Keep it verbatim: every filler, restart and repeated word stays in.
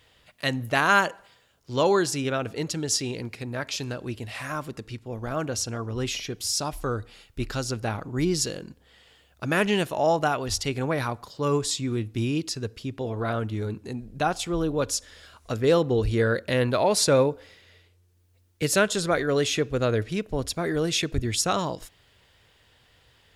And that lowers the amount of intimacy and connection that we can have with the people around us, and our relationships suffer because of that reason. Imagine if all that was taken away, how close you would be to the people around you. And, and that's really what's available here. And also, it's not just about your relationship with other people, it's about your relationship with yourself.